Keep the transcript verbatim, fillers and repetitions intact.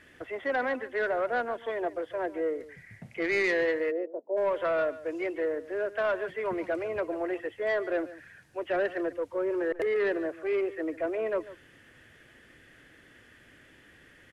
Sinceramente, te digo la verdad, no soy una persona que, que vive de, de esas cosas, pendiente de, de, de, yo sigo mi camino como lo hice siempre. Muchas veces me tocó irme de líder, me fui, hice mi camino.